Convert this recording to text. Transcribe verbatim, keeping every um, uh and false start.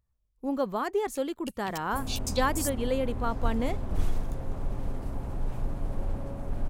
உங்க வாத்தியார் சொல்லிக் கொடுத்தாரா, ஜாதிகள் இல்லையடி பாப்பான்னு?